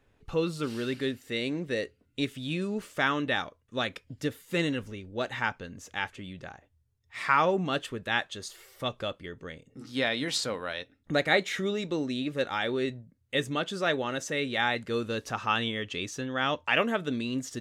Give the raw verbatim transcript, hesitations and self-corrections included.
poses a really good thing that if you found out, like, definitively what happens after you die, how much would that just fuck up your brain? Yeah, you're so right. Like, I truly believe that I would, as much as I want to say, yeah, I'd go the Tahani or Jason route, I don't have the means to